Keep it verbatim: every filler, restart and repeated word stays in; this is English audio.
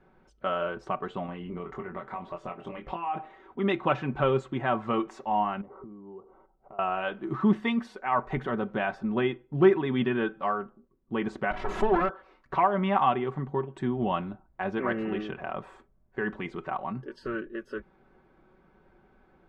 uh, Slappers Only. You can go to twitter.com slash Slappers Only Pod. We make question posts. We have votes on who uh, who thinks our picks are the best. And late lately we did a, our latest batch for Karamiya Audio from Portal two won, as it mm. rightfully should have. Very pleased with that one. It's a it's a